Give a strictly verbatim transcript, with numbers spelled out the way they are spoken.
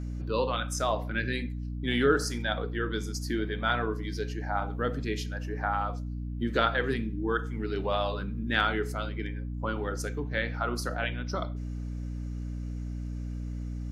build on itself. And I think, you know, you're seeing that with your business too, the amount of reviews that you have, the reputation that you have, you've got everything working really well. And now you're finally getting to the point where it's like, okay, how do we start adding in a truck?